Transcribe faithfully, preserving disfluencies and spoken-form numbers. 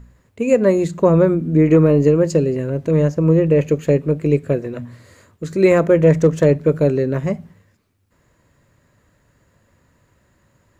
ठीक है ना। इसको हमें वीडियो मैनेजर में चले जाना, तो यहाँ से मुझे डेस्कटॉप साइट में क्लिक कर देना। उसके लिए यहाँ पर डेस्कटॉप साइट पर कर लेना है।